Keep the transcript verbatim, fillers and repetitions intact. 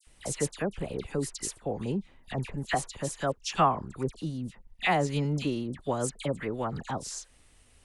My sister played hostess for me and confessed herself charmed with Eve, as indeed was everyone else.